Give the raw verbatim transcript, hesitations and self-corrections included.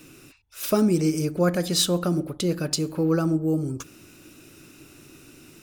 Famire ekwata kisooka mu kuteekateeka obulamu bw'omuntu.